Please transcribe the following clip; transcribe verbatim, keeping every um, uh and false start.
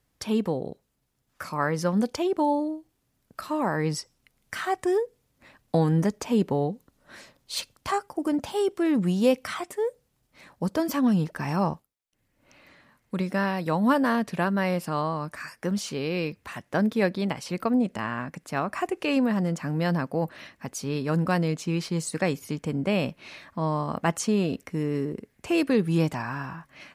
table. Cards on the table. Cards, 카드 on the table. 식탁 혹은 테이블 위에 카드? 어떤 상황일까요? 우리가 영화나 드라마에서 가끔씩 봤던 기억이 나실 겁니다. 그쵸? 카드 게임을 하는 장면하고 같이 연관을 지으실 수가 있을 텐데, 어, 마치 그 테이블 위에다